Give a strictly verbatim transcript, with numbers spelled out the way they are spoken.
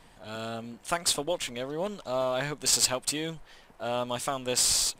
Um, thanks for watching, everyone. Uh, I hope this has helped you. Um, I found this